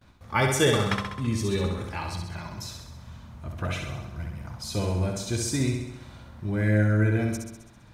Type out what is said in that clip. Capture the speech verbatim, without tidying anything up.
I'd say I'm easily over a thousand pounds of pressure on it right now. So let's just see where it ends.